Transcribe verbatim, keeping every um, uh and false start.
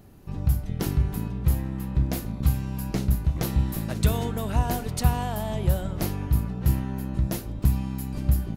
I don't know how to tie